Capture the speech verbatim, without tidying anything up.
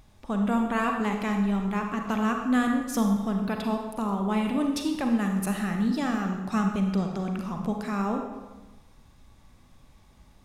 ผลรองรับและการยอมรับอัตลักษณ์นั้นส่งผลกระทบต่อวัยรุ่นที่กำลังจะหานิยามความเป็นตัวตนของพวกเขา